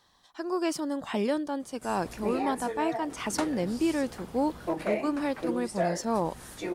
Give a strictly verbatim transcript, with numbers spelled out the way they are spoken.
한국에서는 관련 단체가 겨울마다 빨간 자선 냄비를 두고 모금 활동을 벌여서